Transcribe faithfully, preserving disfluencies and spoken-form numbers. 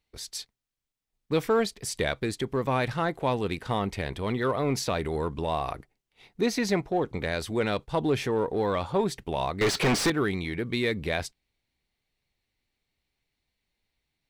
posts. The first step is to provide high-quality content on your own site or blog. This is important as when a publisher or a host blog is considering you to be a guest